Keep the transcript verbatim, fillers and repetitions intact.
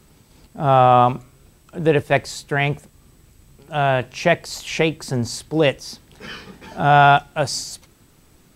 um, that affects strength, uh, checks, shakes, and splits. Uh, a